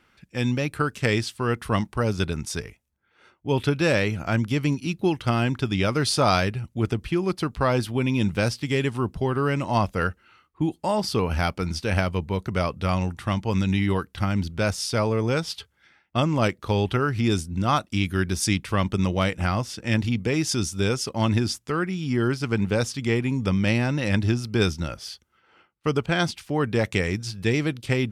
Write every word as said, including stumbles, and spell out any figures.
and make her case for a Trump presidency. Well, today, I'm giving equal time to the other side with a Pulitzer Prize-winning investigative reporter and author who also happens to have a book about Donald Trump on the New York Times bestseller list. Unlike Coulter, he is not eager to see Trump in the White House, and he bases this on his thirty years of investigating the man and his business. For the past four decades, David K.